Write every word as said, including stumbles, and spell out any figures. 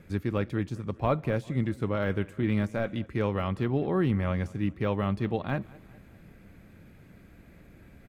If you'd like to reach us at the podcast, you can do so by either tweeting us at E P L Roundtable or emailing us at E P L Roundtable at